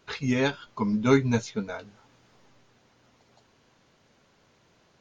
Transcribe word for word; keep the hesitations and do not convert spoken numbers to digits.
prière comme deuil national.